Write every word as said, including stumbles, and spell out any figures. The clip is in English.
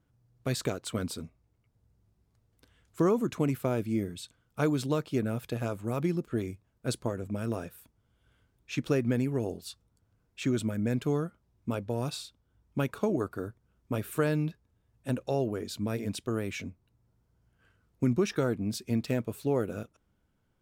by Scott Swenson. For over twenty-five years, I was lucky enough to have Robbie Lepre as part of my life. She played many roles. She was my mentor, my boss, my coworker, my friend, and always my inspiration. When Busch Gardens in Tampa, Florida,